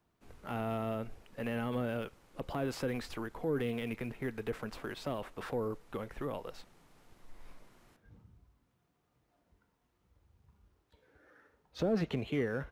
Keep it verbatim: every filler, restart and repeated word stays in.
Uh, and then I'm going to apply the settings to recording, and you can hear the difference for yourself before going through all this. So as you can hear,